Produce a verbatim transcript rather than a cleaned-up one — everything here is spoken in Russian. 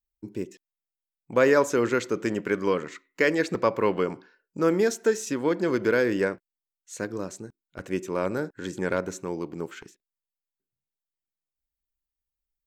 Петь. Боялся уже, что ты не предложишь. Конечно, попробуем. Но место сегодня выбираю я. Согласна, ответила она, жизнерадостно улыбнувшись.